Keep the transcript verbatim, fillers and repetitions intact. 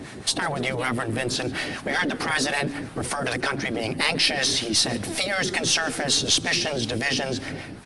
Start with you, Reverend Vincent. We heard the president refer to the country being anxious. He said fears can surface, suspicions, divisions.